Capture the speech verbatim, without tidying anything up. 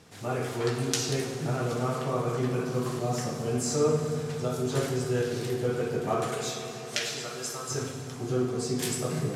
Marek Pojedníček, Hana Donáková, Vadim Petrov, Václav Mencel. Za úřad je zde ředitel Petr Bartoš. Další zaměstnance úřadu prosím představte.